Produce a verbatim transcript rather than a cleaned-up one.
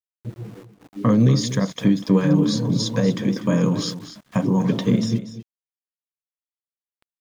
Only strap-toothed whales and spade-toothed whales have longer teeth.